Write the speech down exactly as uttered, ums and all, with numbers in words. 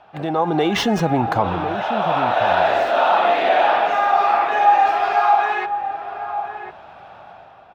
Denominations have in common.